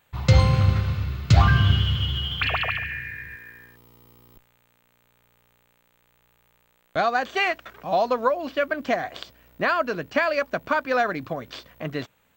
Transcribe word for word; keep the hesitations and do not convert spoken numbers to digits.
Well, that's it. All the rolls have been cast. Now to the tally up the popularity points and to